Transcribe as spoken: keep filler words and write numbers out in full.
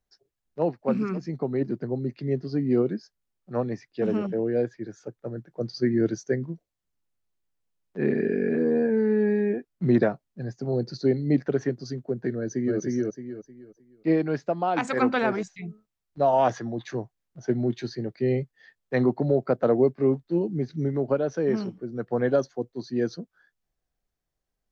No, ¿cuál de estos cinco mil? Yo tengo mil quinientos seguidores. No, ni siquiera, uh-huh. ya te voy a decir exactamente cuántos seguidores tengo. Eh, mira, en este momento estoy en mil trescientos cincuenta y nueve seguidores, seguidores, seguidores, seguidores, seguidores. Que no está mal. ¿Hace pero cuánto pues, la abriste? No, hace mucho, hace mucho, sino que tengo como catálogo de producto. Mi, mi mujer hace eso, uh-huh. pues me pone las fotos y eso.